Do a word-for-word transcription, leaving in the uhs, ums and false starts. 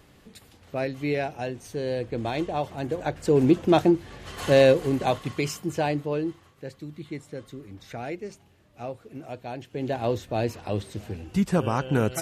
Weil wir als äh, Gemeinde auch an der Aktion mitmachen äh, und auch die Besten sein wollen, dass du dich jetzt dazu entscheidest, auch einen Organspendeausweis auszufüllen. Dieter Wagner